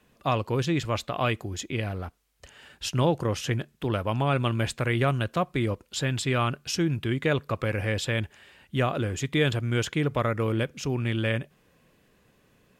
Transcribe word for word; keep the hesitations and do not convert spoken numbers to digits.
alkoi siis vasta aikuisiällä. Snowcrossin tuleva maailmanmestari Janne Tapio sen sijaan syntyi kelkkaperheeseen ja löysi tiensä myös kilparadoille suunnilleen